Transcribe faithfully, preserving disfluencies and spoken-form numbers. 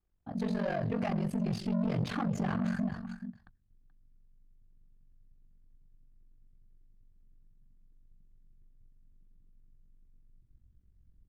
啊，就是就感觉自己是演唱家。